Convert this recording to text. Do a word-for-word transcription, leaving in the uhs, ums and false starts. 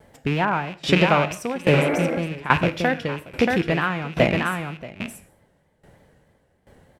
B I should develop sources within Catholic churches to keep an eye on things.